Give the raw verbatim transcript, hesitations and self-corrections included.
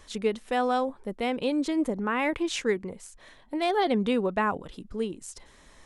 Such a good fellow that them Injuns admired his shrewdness, and they let him do about what he pleased.